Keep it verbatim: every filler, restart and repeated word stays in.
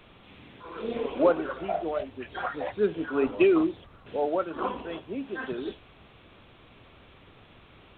what is he going to specifically do, or what does he think he can do?